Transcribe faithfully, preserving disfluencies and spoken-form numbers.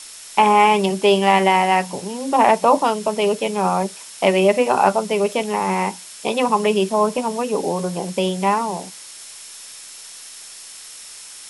À, nhận tiền là là là cũng có thể là tốt hơn công ty của Trinh rồi, tại vì ở phía ở công ty của Trinh là nếu như mà hông đi thì thôi chứ hông có vụ được nhận tiền đâu.